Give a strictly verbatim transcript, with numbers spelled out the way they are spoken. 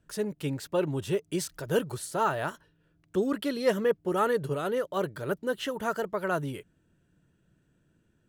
Turks and Kings पर मुझे इस कदर गुस्सा आया, टूर के लिए हमें पुराने धुराने और गलत नक्शे उठा कर पकड़ा दिए।